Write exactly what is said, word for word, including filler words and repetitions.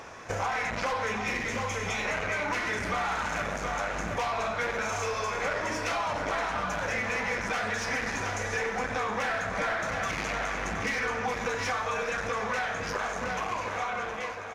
I ain't joking, if you don't get it, then we can smile. Fall up in the hood, every star wow. These niggas out the streets, they with the rap back. Hit them with the chopper, that's the rap trap.